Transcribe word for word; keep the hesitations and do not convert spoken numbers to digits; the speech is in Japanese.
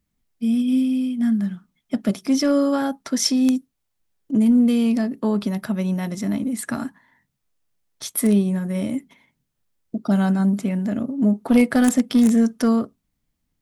ええ、なんだろう。やっぱ陸上は年、年齢が大きな壁になるじゃないですか。きついので、だからなんて言うんだろう。もうこれから先ずっと